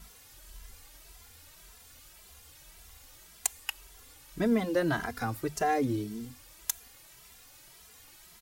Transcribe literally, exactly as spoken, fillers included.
Memenda na akamfo taa yɛ yi.